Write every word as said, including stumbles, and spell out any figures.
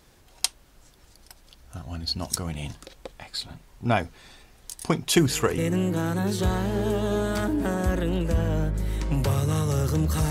That one is not going in. Excellent. Now, point two three.